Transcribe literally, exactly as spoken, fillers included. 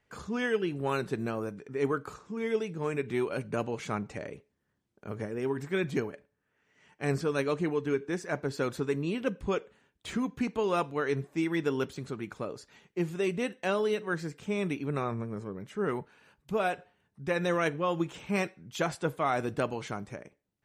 clearly wanted to know that they were clearly going to do a double Shantae. Okay, they were just going to do it. And so like, okay, we'll do it this episode. So they needed to put two people up where in theory the lip syncs would be close. If they did Elliot versus Candy, even though I don't think this would have been true, but then they were like, well, we can't justify the double Shantae.